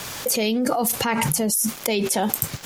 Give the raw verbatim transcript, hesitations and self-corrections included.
of packed data.